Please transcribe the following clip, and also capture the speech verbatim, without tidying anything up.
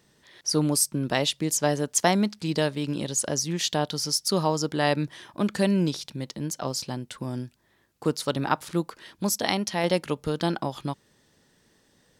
So mussten beispielsweise zwei Mitglieder wegen ihres Asylstatuses zu Hause bleiben und können nicht mit ins Ausland touren. Kurz vor dem Abflug musste ein Teil der Gruppe dann auch noch